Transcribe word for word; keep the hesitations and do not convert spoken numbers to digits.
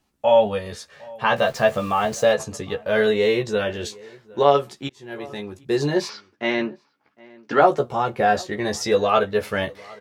always had that type of mindset since an early age that I just loved each and everything with business. And throughout the podcast, you're going to see a lot of different